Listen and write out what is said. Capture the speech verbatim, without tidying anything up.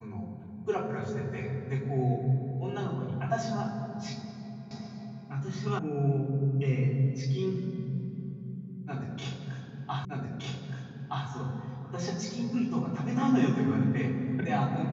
その、プラプラしてて、で、こう、女の子に、あたしは、ちあたしは、もう、ええ、チキンなんだっけ、あ、なんだっけ、あ、そう、私はチキンブリトーが食べたいのよと言われて、で、あ、うん